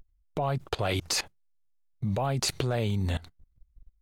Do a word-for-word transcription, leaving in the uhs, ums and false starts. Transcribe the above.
bike plate, bite plane.